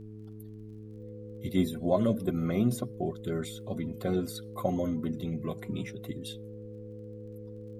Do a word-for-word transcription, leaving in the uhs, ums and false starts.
It is one of the main supporters of Intel's Common Building Block initiatives.